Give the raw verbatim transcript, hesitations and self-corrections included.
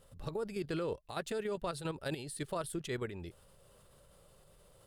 భగవద్గీతలో ఆచార్యోపాసనం అని సిఫార్సు చేయబడింది.